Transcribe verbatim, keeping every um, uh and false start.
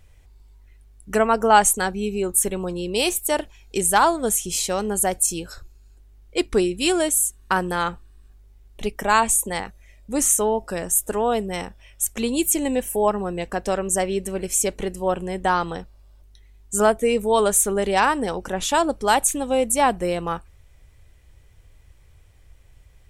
Громогласно объявил церемониймейстер, и зал восхищенно затих. И появилась она. Прекрасная, высокая, стройная, с пленительными формами, которым завидовали все придворные дамы. Золотые волосы Лорианы украшала платиновая диадема,